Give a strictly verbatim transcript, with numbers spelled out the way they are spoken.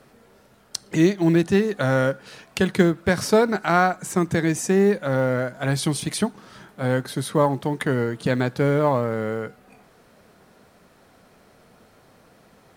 Et on était euh, quelques personnes à s'intéresser euh, à la science-fiction, euh, que ce soit en tant que, qu'amateur... Euh,